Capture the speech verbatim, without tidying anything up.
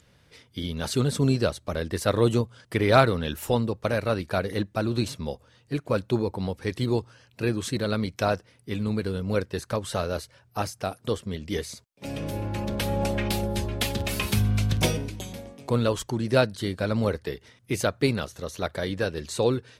Y Naciones Unidas para el Desarrollo crearon el Fondo para erradicar el paludismo, el cual tuvo como objetivo reducir a la mitad el número de muertes causadas hasta dos mil diez. Con la oscuridad llega la muerte. Es apenas tras la caída del sol